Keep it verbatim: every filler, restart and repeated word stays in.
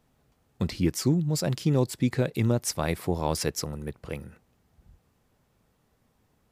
Und hierzu muss ein Keynote-Speaker immer zwei Voraussetzungen mitbringen.